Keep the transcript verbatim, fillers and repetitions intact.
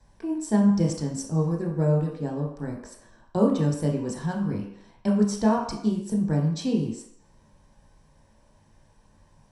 Walking some distance over the road of yellow bricks, Ojo said he was hungry and would stop to eat some bread and cheese.